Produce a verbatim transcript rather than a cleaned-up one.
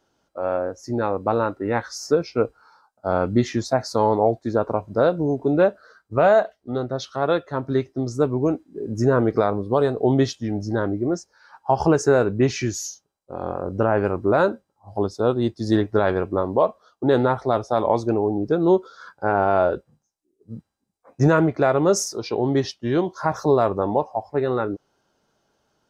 signal balandligi yaxshisi shu besh yuz sakson olti yuz atrofida bugungi kunda va undan tashqari komplektimizda bugun dinamiklarimiz bor, ya'ni o'n besh dyum dinamigimiz. Xohlasalar besh yuz driver bilan, xohlasalar yetti yuz ellik driver bilan bor. Uni ham narxlari sal ozgina o'ynaydi. No, dinamiklarimiz o'sha o'n besh dyum har xillaridan bor. Xohlaganlar